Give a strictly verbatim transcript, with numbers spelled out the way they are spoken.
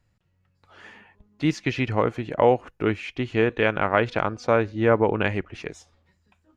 Dies geschieht häufig auch durch Stiche, deren erreichte Anzahl hier aber unerheblich ist.